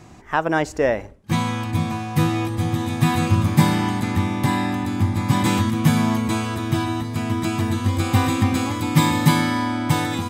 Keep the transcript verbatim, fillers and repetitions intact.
Have a nice day.